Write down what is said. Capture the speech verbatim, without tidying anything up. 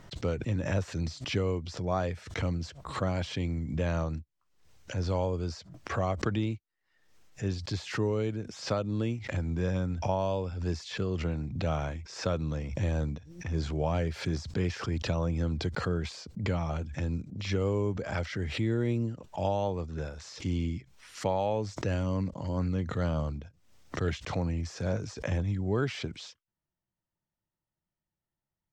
But in essence, Job's life comes crashing down as all of his property is destroyed suddenly, and then all of his children die suddenly, and his wife is basically telling him to curse God. And Job, after hearing all of this, he falls down on the ground, verse twenty says, and he worships.